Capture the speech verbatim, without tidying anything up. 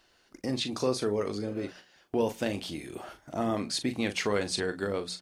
inching closer to what it was going to be. Well, thank you. Um, speaking of Troy and Sierra Groves,